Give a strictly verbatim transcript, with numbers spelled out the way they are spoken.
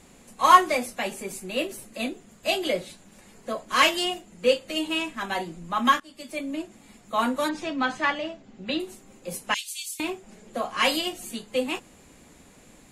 all the spices names in English. तो आइए देखते हैं हमारी मम्मा की किचन में कौन कौन से मसाले मीन्स स्पाइसेस हैं। तो आइए सीखते हैं।